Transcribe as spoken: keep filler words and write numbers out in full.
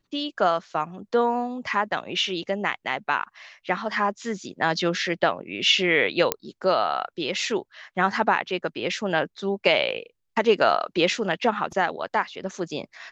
第一个房东她等于是一个奶奶吧，然后她自己呢就是等于是有一个别墅，然后她把这个别墅呢租给她，这个别墅呢正好在我大学的附近，